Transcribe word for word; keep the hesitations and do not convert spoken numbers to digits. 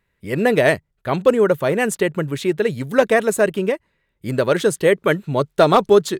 என்னங்க, கம்பெனியோட finance statement விஷயத்துல இவ்ளோ கேர்லஸா இருக்கீங்க? இந்த வருஷம் ஸ்டேட்மெண்ட் மொத்தமா போச்சு.